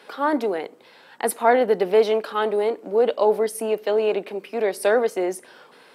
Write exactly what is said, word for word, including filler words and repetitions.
Conduent. As part of the division, Conduent would oversee affiliated computer services